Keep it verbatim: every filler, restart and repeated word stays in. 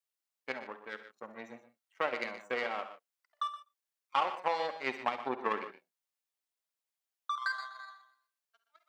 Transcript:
Didn't work there for some reason. Let's try it again. Say, uh, how tall is Michael Jordan?